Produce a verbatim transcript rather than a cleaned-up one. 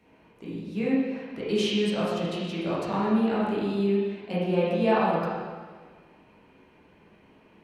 The E U, the issues of strategic autonomy of the E U, and the idea of a